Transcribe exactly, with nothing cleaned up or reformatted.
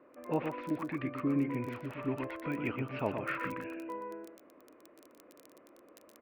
Oft suchte die Königin Zuflucht bei ihrem Zauberspiegel.